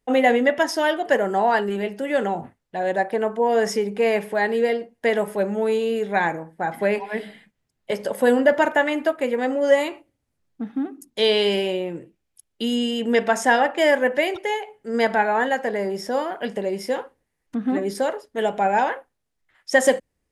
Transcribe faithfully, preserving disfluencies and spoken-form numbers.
Mira, a mí me pasó algo, pero no, al nivel tuyo no. La verdad que no puedo decir que fue a nivel, pero fue muy raro. O sea, fue, A ver. esto fue un departamento que yo me mudé Ujú. eh, y me pasaba que de repente me apagaban la televisor, el televisor, Ujú. televisor, me lo apagaban. O sea, se